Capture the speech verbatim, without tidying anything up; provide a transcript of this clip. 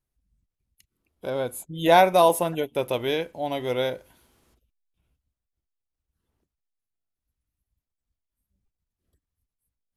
Evet. Yer de Alsancak'ta tabii. Ona göre